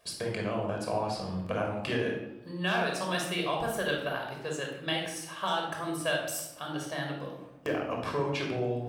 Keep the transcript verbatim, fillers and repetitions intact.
just thinking, oh, that's awesome, but I don't get it. No, it's almost the opposite of that because it makes hard concepts understandable. Yeah, approachable,